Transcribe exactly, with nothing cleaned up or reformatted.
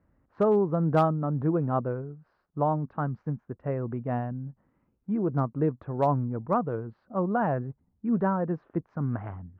Souls undone, undoing others, long time since the tale began. You would not live to wrong your brothers, oh lad, you died as fits a man.